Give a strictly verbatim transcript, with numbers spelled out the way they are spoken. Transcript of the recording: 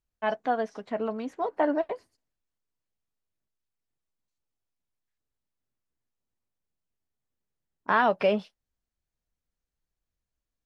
harta de escuchar lo mismo, tal vez. Ah, ok.